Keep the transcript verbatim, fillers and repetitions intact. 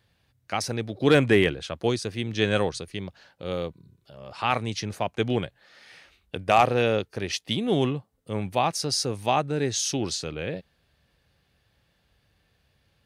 ca să ne bucurăm de ele și apoi să fim generoși, să fim uh, harnici în fapte bune. Dar uh, creștinul învață să vadă resursele